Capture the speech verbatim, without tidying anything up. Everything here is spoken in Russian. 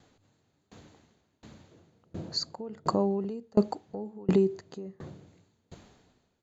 сколько улиток у гулитки